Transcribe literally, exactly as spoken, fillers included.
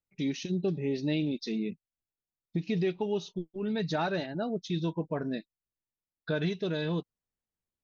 Tuition तो भेजना ही नहीं चाहिए। क्योंकि देखो वो स्कूल में जा रहे हैं ना वो चीजों को पढ़ने, कर ही तो रहे हो।